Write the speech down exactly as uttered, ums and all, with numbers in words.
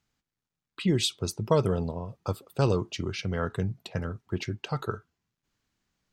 Pierce was the brother-in-law of fellow Jewish-American tenor Richard Tucker.